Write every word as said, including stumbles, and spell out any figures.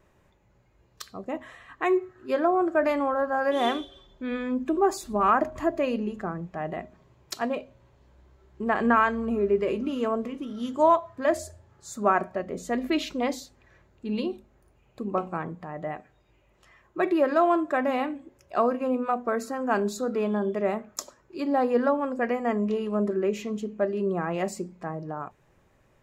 Okay. And ಎಲ್ಲೋ ಒಂದು ಕಡೆ ನೋಡೋದಾದರೆ ತುಂಬ ಸ್ವಾರ್ಥತೆ ಇಲ್ಲಿ ಕಾಣ್ತಾ ಇದೆ. ಅದೇ ನಾನು ಹೇಳಿದೆ, ಇಲ್ಲಿ ಒಂದು ರೀತಿ ಈಗೋ ಪ್ಲಸ್ ಸ್ವಾರ್ಥತೆ, ಸೆಲ್ಫಿಶ್ನೆಸ್ ಇಲ್ಲಿ ತುಂಬ ಕಾಣ್ತಾ ಇದೆ. ಬಟ್ ಎಲ್ಲೋ ಒಂದು ಕಡೆ ಅವ್ರಿಗೆ ನಿಮ್ಮ ಪರ್ಸನ್ಗೆ ಅನಿಸೋದೇನೆಂದರೆ, ಇಲ್ಲ ಎಲ್ಲೋ ಒಂದು ಕಡೆ ನನಗೆ ಈ ಒಂದು ರಿಲೇಷನ್ಶಿಪ್ಪಲ್ಲಿ ನ್ಯಾಯ ಸಿಗ್ತಾ ಇಲ್ಲ,